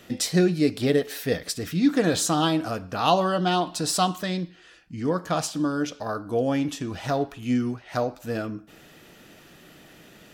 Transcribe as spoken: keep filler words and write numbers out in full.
until you get it fixed. If you can assign a dollar amount to something, your customers are going to help you help them.